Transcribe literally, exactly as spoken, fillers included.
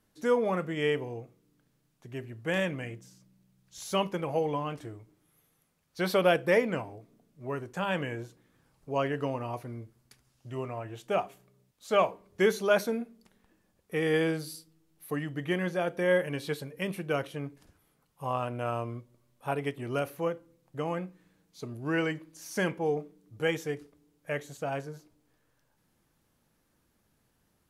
Still want to be able to give your bandmates something to hold on to, just so that they know where the time is while you're going off and doing all your stuff. So this lesson is for you beginners out there, and it's just an introduction on um, how to get your left foot going. Some really simple, basic exercises.